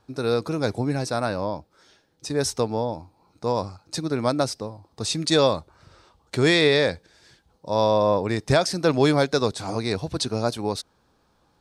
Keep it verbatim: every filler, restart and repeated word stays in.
들은 그런 거 고민하지 않아요. 집에서도 뭐 또 친구들 만나서도 또 심지어 교회에 어 우리 대학생들 모임할 때도 저기 호프집 가가지고